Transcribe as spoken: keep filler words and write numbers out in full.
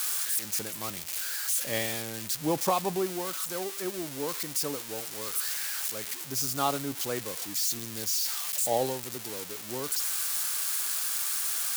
infinite money. And we'll probably work, it will work until it won't work. Like, this is not a new playbook. We've seen this all over the globe. It works.